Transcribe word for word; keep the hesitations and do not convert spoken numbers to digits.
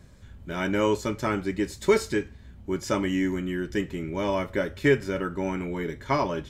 Now, I know sometimes it gets twisted with some of you when you're thinking, well, I've got kids that are going away to college.